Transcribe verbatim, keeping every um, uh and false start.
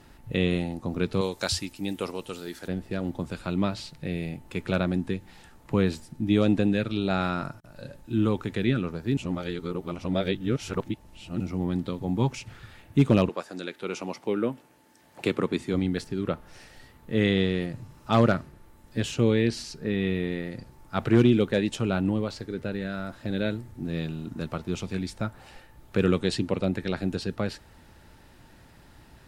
eh, en concreto casi quinientos votos de diferencia, un concejal más, eh, que claramente pues dio a entender la, lo que querían los vecinos. Yo creo que la suma de ellos se lo son en su momento con Vox y con la agrupación de electores Somos Pueblo, que propició mi investidura. Eh, ahora, eso es eh, a priori lo que ha dicho la nueva secretaria general del, del Partido Socialista, pero lo que es importante que la gente sepa es